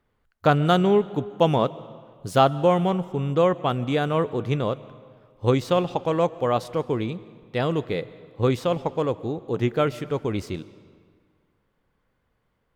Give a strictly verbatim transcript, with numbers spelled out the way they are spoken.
কান্নানুৰ কুপ্পমত জাতবৰ্মন সুন্দৰ পাণ্ডিয়ানৰ অধীনত হৈসলসকলক পৰাস্ত কৰি তেওঁলোকে হৈসলসকলকো অধিকাৰচ্যুত কৰিছিল।